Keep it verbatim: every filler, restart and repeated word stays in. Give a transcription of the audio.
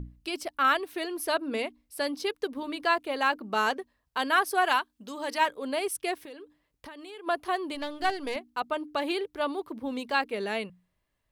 किछु आन फिल्मसबमे संक्षिप्त भूमिका कयलाक बाद अनास्वरा दू हजार उन्नैस के फिल्म 'थन्नीर मथन दिनंगल'मे अपन पहिल प्रमुख भूमिका कयलनि।